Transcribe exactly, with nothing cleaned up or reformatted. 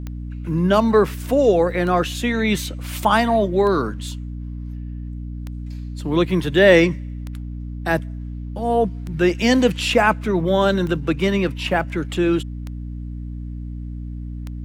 number four in our series, Final Words. So we're looking today at oh, the end of chapter one and the beginning of chapter two.